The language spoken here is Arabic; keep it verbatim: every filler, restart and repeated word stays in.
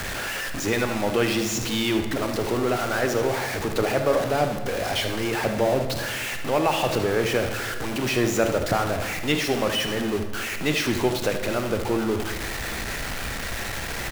زهقنا من موضوع الجيت سكي والكلام ده كله. لا انا عايز اروح، كنت بحب اروح دهب عشان ايه؟ احب اقعد نولع حطب يا باشا ونجيبوا شاي الزردة بتاعنا، نشوي مارشميلو، نشوي كفته، الكلام ده كله.